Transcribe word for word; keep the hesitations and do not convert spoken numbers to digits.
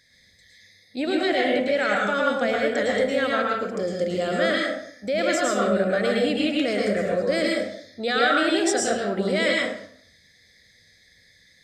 இவங்க ரெண்டு பேரும் அப்பாவும் பையனும் தனித்தனியா வாக்கு கொடுத்தது தெரியாம தேவசுவாமியோட மனைவி வீட்டில் இருக்கிற போது ஞானின்னு சொல்லக்கூடிய